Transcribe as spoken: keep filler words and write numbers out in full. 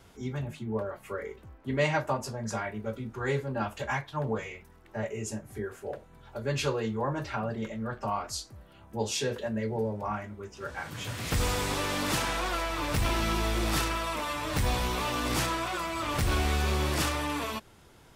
even if you are afraid. You may have thoughts of anxiety, but be brave enough to act in a way that isn't fearful. Eventually, your mentality and your thoughts will shift and they will align with your actions.